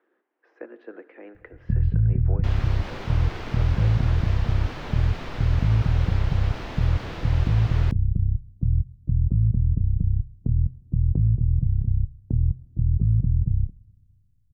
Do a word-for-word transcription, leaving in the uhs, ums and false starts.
Senator McCain consistently voiced